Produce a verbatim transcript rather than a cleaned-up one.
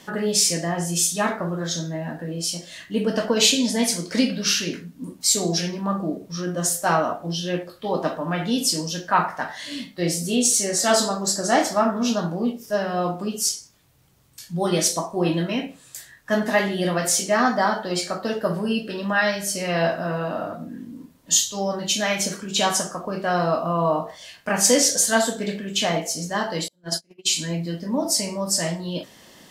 Агрессия, да, здесь ярко выраженная агрессия. Либо такое ощущение, знаете, вот крик души. Все, уже не могу, уже достала, уже кто-то, помогите, уже как-то. То есть здесь сразу могу сказать, вам нужно будет быть более спокойными, контролировать себя, да, то есть как только вы понимаете, что начинаете включаться в какой-то процесс, сразу переключайтесь, да, то есть у нас первично идет эмоции, эмоции, они